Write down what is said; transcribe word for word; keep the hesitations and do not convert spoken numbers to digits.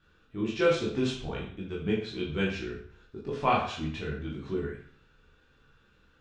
It was just at this point in the mink's adventure that the fox returned to the clearing.